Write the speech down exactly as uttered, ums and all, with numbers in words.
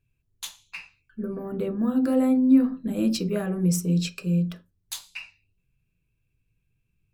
Lumonde mwagala nnyo naye kibi alumisa ekikeeto.